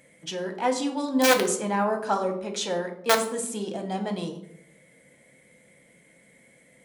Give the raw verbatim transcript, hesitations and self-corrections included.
As you will notice in our colored picture, is the sea anemone.